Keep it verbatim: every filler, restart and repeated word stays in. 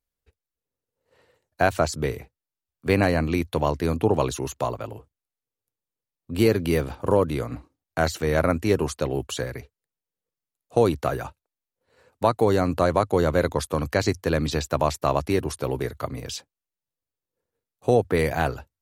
F S B, Venäjän liittovaltion turvallisuuspalvelu. Gergiev Rodion, S V R:n tiedusteluupseeri. Hoitaja, Vakojan tai Vakoja-verkoston käsittelemisestä vastaava tiedusteluvirkamies. H P L,